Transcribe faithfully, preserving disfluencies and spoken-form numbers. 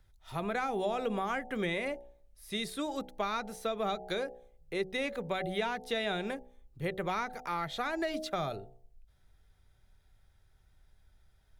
हमरा वॉलमार्टमे शिशु उत्पाद सभक एतेक बढ़िया चयन भेटबाक आशा नहि छल।